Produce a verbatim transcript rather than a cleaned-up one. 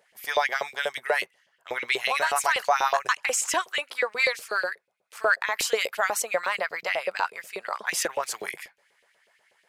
I feel like I'm going to be great. I'm going to be hanging well, out on my fine. cloud. I, I still think you're weird for for actually crossing your mind every day about your funeral. I said once a week.